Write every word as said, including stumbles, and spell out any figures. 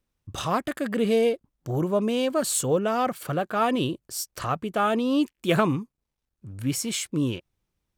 भाटकगृहे पूर्वमेव सोलार् फलकानि स्थापितानीत्यहं विसिष्मिये।